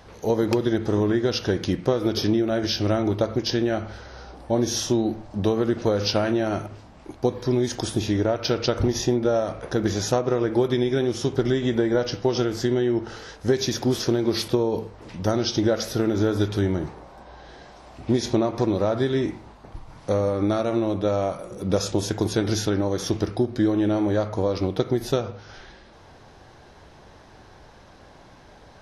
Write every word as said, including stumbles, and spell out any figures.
Ove godine prvoligaška ekipa, znači nije u najvišem rangu takmičenja, oni su doveli pojačanja potpuno iskusnih igrača, čak mislim da kad bi se sabrale godine igranja u Superligi, da igrači Požarevca imaju veće iskustvo nego što današnji igrači Crvene zvezde to imaju. Mi smo naporno radili, naravno da, da smo se koncentrisali na ovaj Superkup i on je nama jako važna utakmica.